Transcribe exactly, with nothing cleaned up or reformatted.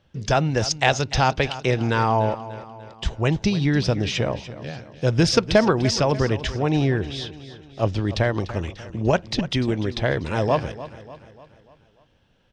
done this as a topic in now twenty years on the show. Yeah. Now, this September, we celebrated twenty years of the retirement clinic. What to do in retirement. I love it.